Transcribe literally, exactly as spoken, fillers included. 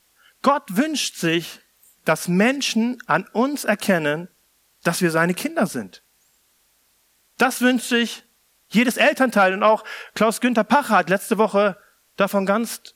Gott wünscht sich, dass Menschen an uns erkennen, dass wir seine Kinder sind. Das wünscht sich jedes Elternteil. Und auch Klaus-Günther Pacher hat letzte Woche davon ganz